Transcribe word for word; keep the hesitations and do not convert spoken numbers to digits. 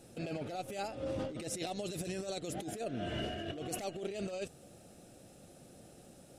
En democracia y que sigamos defendiendo la Constitución. Lo que está ocurriendo es